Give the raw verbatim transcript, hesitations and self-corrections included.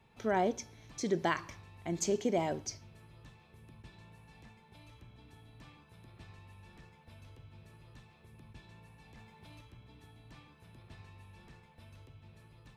pry it to the back and take it out.